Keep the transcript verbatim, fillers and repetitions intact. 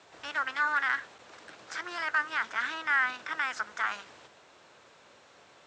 นี่โดมิโน่นะฉันมีอะไรบางอย่างจะให้นายถ้านายสนใจ